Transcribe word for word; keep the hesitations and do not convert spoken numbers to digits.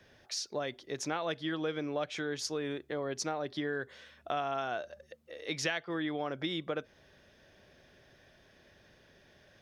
Like, it's not like you're living luxuriously, or it's not like you're uh, exactly where you want to be, but